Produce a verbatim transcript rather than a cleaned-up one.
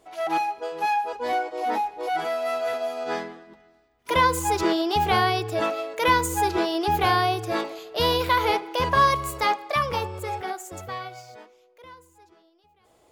Grosser meine Freude, grosser meine Freude, ich habe heute Geburtstag, darum gibt's ein grosses Fest.